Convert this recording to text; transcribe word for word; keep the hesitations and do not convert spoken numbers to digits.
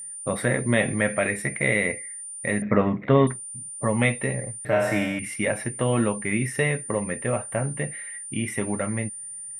Entonces, me, me parece que el producto promete, o sea, si, si hace todo lo que dice, promete bastante y seguramente.